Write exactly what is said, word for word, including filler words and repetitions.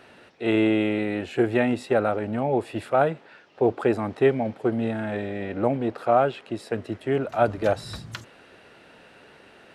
Et je viens ici à La Réunion, au FIFAI, pour présenter mon premier long métrage qui s'intitule Adgas.